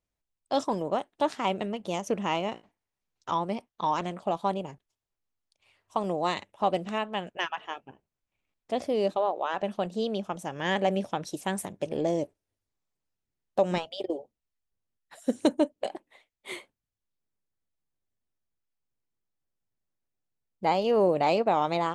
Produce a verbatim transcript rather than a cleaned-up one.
เออของหนูก็ก็คล้ายมันเมื่อกี้สุดท้ายก็อ๋อไม่อ๋ออันนั้นคนละข้อนี่นะของหนูอ่ะพอเป็นภาพนามธรรมอ่ะก็คือเขาบอกว่าเป็นคนที่มีความสามารถและมีความคิดสร้างสรรค์เป็นเลิศตรงไหมไม่รู้ได้อยู่ได้อยู่แบบว่าไม่ได้